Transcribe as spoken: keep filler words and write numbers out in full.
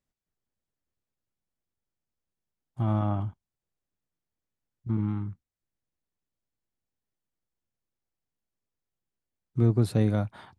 हाँ। हम्म। बिल्कुल सही कहा।